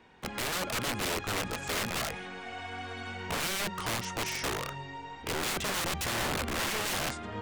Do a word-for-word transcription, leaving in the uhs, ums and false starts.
and other vehicle of the third right. All costs were sure.